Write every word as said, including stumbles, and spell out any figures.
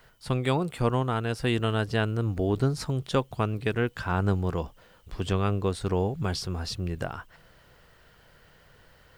성경은 결혼 안에서 일어나지 않는 모든 성적 관계를 간음으로 부정한 것으로 말씀하십니다.